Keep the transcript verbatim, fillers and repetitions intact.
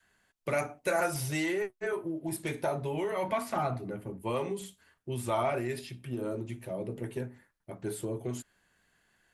para trazer o, o espectador ao passado, né? Fala, vamos usar este piano de cauda para que a, a pessoa